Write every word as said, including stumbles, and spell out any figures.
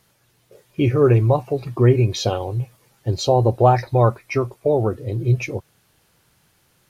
He heard a muffled grating sound, and saw the black mark jerk forward an inch or two.